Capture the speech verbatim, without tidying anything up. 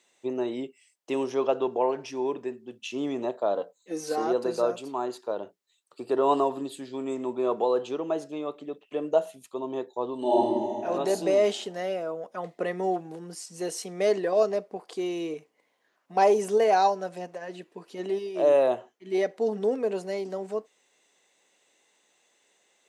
vindo aí, tem um jogador bola de ouro dentro do time, né, cara? Exato, seria legal exato. demais, cara. Porque, querendo ou não, o Vinícius Júnior não ganhou a bola de ouro, mas ganhou aquele outro prêmio da FIFA, que eu não me recordo o nome. É então, o The assim... Best, né? É um, é um prêmio, vamos dizer assim, melhor, né? Porque... mais leal, na verdade, porque ele é, ele é por números, né? E não vou...